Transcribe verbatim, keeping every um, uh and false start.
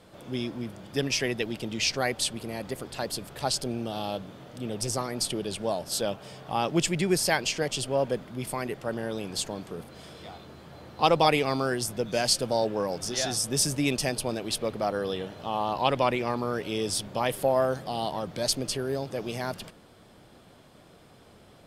We, we've demonstrated that we can do stripes, we can add different types of custom uh, you know, designs to it as well, so, uh, which we do with satin stretch as well, but we find it primarily in the Stormproof. Auto body armor is the best of all worlds. This yeah. is this is the intense one that we spoke about earlier. Uh, auto body armor is by far uh, our best material that we have to